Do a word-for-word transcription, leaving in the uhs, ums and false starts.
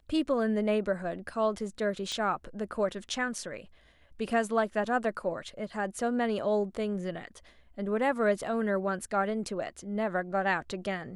People in the neighbourhood called his dirty shop the Court of Chancery, because like that other court, it had so many old things in it, and whatever its owner once got into it never got out again.